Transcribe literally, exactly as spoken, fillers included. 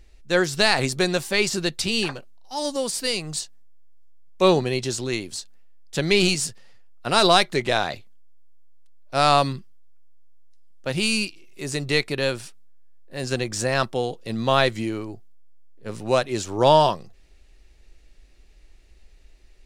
There's that. He's been the face of the team. All of those things. Boom, and he just leaves. To me, he's, and I like the guy. Um, but he is indicative as an example, in my view, of what is wrong